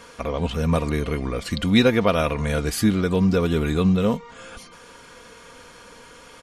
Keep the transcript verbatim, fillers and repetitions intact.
ahora vamos a llamarle irregular, si tuviera que pararme a decirle dónde va a llover y dónde no,